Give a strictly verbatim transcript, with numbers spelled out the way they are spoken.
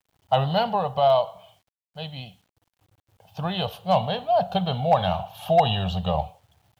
I remember about maybe three or no, maybe not, could have been more now, four years ago.